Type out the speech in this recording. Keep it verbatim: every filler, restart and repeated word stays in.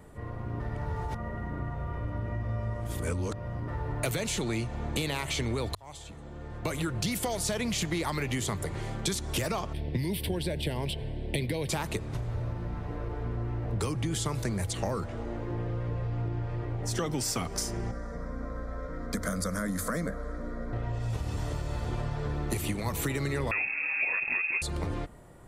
It look. Eventually, inaction will cost you. But your default setting should be, I'm going to do something. Just get up, move towards that challenge, and go attack it. Go do something that's hard. Struggle sucks. Depends on how you frame it. If you want freedom in your life,